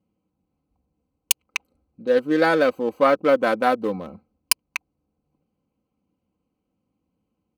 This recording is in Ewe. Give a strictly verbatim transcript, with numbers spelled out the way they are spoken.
Ɖevi la le fofoa kple dadaa dome.